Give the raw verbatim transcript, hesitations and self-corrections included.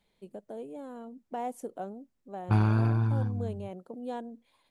thì có tới uh, ba xưởng và có À, hơn mười nghìn công nhân.